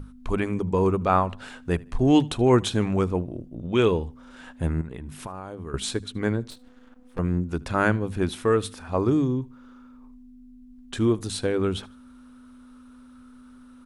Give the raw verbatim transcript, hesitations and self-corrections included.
Putting the boat about, they pulled towards him with a will, and in five or six minutes from the time of his first halloo, two of the sailors